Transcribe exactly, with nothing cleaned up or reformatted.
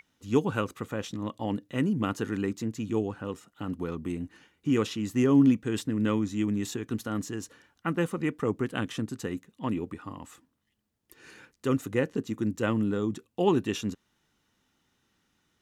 your health professional on any matter relating to your health and well-being. He or she is the only person who knows you and your circumstances, and therefore the appropriate action to take on your behalf. Don't forget that you can download all editions